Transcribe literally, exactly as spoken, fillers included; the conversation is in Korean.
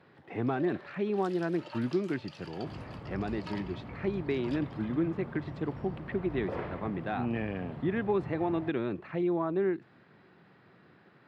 대만은 타이완이라는 굵은 글씨체로 대만의 제일 도시 타이베이는 붉은색 글씨체로 표기되어 있었다고 합니다. 네. 이를 본 세관원들은 타이완을